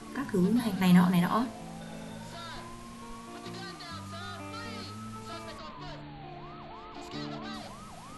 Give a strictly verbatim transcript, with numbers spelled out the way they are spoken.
các thứ này, này nọ này nọ.